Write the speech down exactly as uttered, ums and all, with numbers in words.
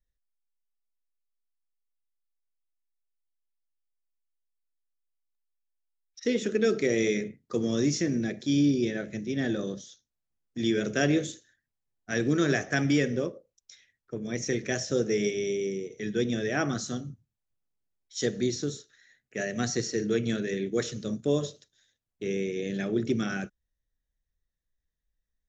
Sí, yo creo que, como dicen aquí en Argentina los libertarios, algunos la están viendo, como es el caso de el dueño de Amazon, Jeff Bezos, que además es el dueño del Washington Post. Eh, en la última